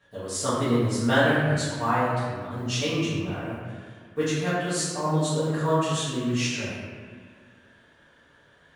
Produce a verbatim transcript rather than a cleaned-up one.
There was something in his manner, his quiet and unchanging manner, which kept us almost unconsciously restrained.